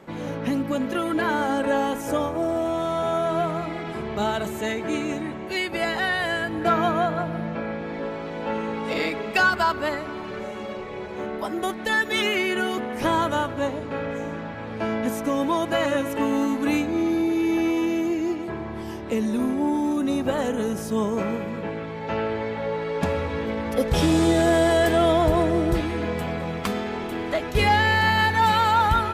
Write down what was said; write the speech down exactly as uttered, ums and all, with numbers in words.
Encuentro una razón para seguir viviendo, y cada vez cuando te miro, cada vez es como descubrir el universo. Te quiero.